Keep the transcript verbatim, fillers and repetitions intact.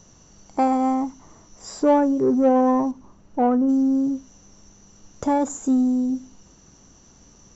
e soilio oli tesi